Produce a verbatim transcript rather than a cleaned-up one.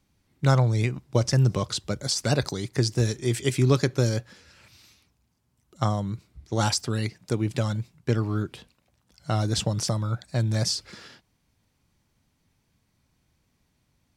not only what's in the books, but aesthetically, because the if if you look at the um the last three that we've done, Bitterroot, uh, this one Summer, and this,